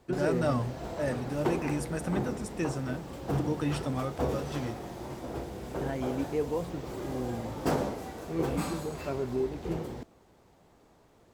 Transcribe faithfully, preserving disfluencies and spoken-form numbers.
Ah, não. É, ele deu alegria, mas também deu tristeza, né? Todo gol que a gente tomava é pelo lado direito. Ah, ele, eu gosto do. O jeito que eu gostava dele que